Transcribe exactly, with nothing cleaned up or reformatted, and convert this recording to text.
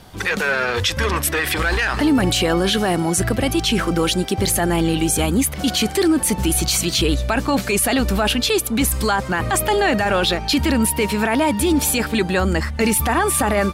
Это четырнадцатое февраля. Лимончелло, живая музыка, бродячие художники, персональный иллюзионист и четырнадцать тысяч свечей. Парковка и салют в вашу честь бесплатно. Остальное дороже. четырнадцатое февраля – День всех влюбленных. Ресторан «Соренто».